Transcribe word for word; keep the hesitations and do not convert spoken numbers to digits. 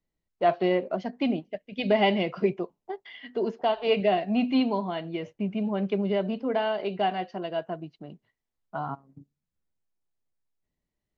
या फिर अ, शक्ति नहीं, शक्ति की बहन है कोई तो। तो उसका भी एक गा नीति मोहन, यस नीति मोहन के मुझे अभी थोड़ा एक गाना अच्छा लगा था बीच में। अ